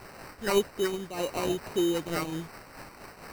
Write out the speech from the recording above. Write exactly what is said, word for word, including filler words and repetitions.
Placed in by A T again.